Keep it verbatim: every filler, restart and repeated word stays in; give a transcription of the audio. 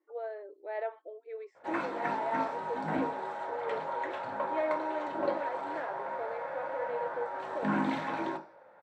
era um rio escuro, né? Aí a água foi escura, assim, e aí eu não lembro mais de nada, só lembro que eu acordei depois do sono.